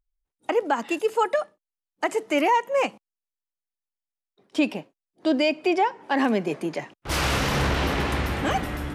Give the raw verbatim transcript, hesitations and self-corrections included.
अरे बाकी की फोटो अच्छा तेरे हाथ में? ठीक है, तू देखती जा और हमें देती जा।